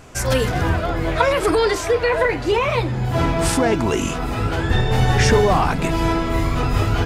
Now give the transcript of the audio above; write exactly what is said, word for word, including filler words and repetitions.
Sleep. I'm never going to sleep ever again! Fragley. Shorag.